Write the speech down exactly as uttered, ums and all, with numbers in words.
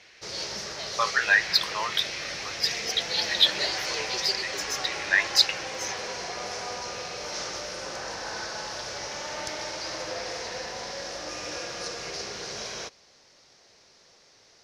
Purple lines could also be used individually for using existing line strings.